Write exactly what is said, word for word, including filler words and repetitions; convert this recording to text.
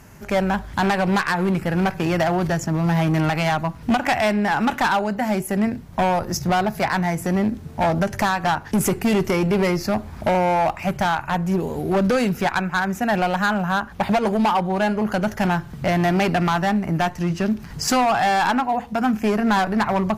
كنا أنا جمع عويني كرنا مركي يدا أودها سبما هينين لجيابه مركا إن مركا أودها هيسنين أو استبالة في عنها هيسنين أو ضد كاجا insecurity دي بيسو أو حتى عدي ودوين في عنها مثلا للهان لها وحبل جمع أبورين دول كضد كنا إن ميدا معدن in that region so أنا جو وحبنا فيرنا لنا أول